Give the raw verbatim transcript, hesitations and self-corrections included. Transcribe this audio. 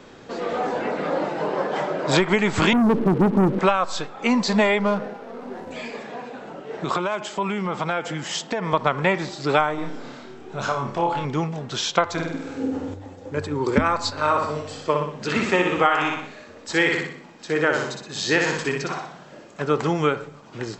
Dus ik wil u vriendelijk verzoeken uw plaatsen in te nemen. Uw geluidsvolume vanuit uw stem wat naar beneden te draaien. En dan gaan we een poging doen om te starten met uw raadsavond van drie februari tweeduizend zesentwintig. En dat doen we met het